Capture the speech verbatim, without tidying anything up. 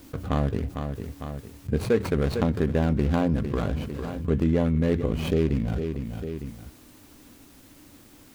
The party, party, party. The six of us hunkered down behind the brush, with the young maple shading us.